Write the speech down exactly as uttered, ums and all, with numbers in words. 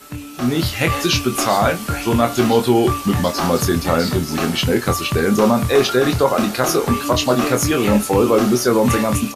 nicht hektisch bezahlen, so nach dem Motto, mit maximal zehn Teilen können Sie sich an die Schnellkasse stellen, sondern ey, stell dich doch an die Kasse und quatsch mal die Kassiererin voll, weil du bist ja sonst den ganzen